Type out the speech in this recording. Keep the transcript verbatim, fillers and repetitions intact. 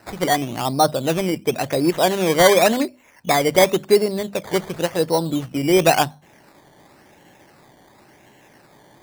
في الانمي عامة لازم تبقى كيف انمي وغاوي انمي، بعد كده تبتدي ان انت تخش في رحلة ون بيس دي. ليه بقى؟